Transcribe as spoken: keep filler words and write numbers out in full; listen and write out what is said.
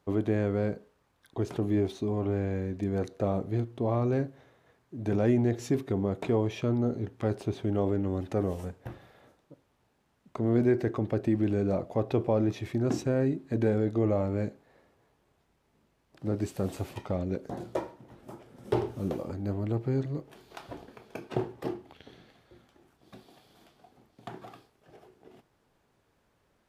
vedere questo visore di realtà virtuale della Inexif che marchio Ocean, il prezzo è sui nove e novantanove. Come vedete è compatibile da quattro pollici fino a sei ed è regolare la distanza focale. Allora andiamo ad aprirlo.